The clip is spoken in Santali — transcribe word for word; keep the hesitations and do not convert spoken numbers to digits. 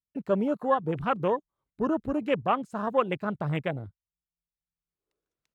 ᱠᱟᱹᱢᱤᱭᱟᱹ ᱠᱚᱣᱟᱜ ᱵᱮᱵᱚᱦᱟᱨ ᱫᱚ ᱯᱩᱨᱟᱹᱯᱩᱨᱤ ᱜᱮ ᱵᱟᱝ ᱥᱟᱦᱟᱣᱚᱜ ᱞᱮᱠᱟᱱ ᱛᱟᱦᱮᱸ ᱠᱟᱱᱟ ᱾